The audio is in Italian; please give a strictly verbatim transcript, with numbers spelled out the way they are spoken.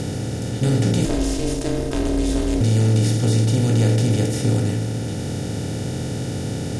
Non tutti i file system hanno bisogno di un dispositivo di archiviazione.